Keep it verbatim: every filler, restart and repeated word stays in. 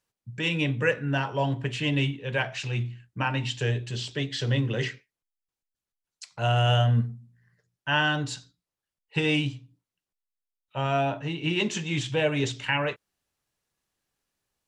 being in Britain that long, Pacini had actually managed to, to speak some English. Um, and he, uh, he, he introduced various characters.